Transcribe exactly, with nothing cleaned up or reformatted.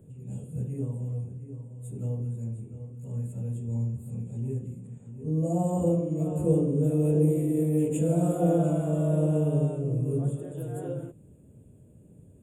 علی آقا رو صدا بزنید دعای فرج وام بکنید. علی علی اللهم کل ولیک